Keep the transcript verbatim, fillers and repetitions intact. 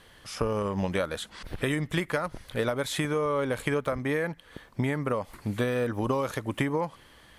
mundiales. Ello implica el haber sido elegido también miembro del Buró Ejecutivo